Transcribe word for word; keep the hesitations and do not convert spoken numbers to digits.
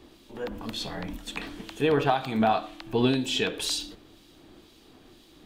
But I'm sorry. Today we're talking about balloon ships.